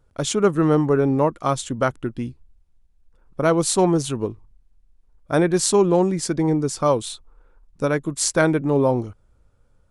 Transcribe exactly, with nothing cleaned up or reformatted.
I should have remembered and not asked you back to tea. But I was so miserable. And it is so lonely sitting in this house that I could stand it no longer.